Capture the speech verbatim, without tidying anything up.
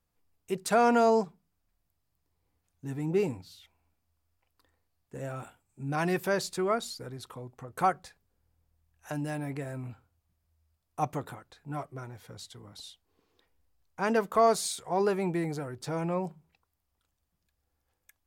eternal living beings. They are manifest to us, that is called prakat, and then again aprakat, not manifest to us. And of course, all living beings are eternal.